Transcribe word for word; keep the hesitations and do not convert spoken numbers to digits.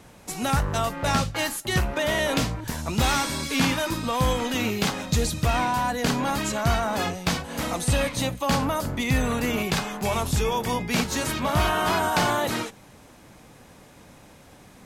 It's not about escaping. I'm not even lonely, just biding my time. I'm searching for my beauty, one I'm sure will be just mine.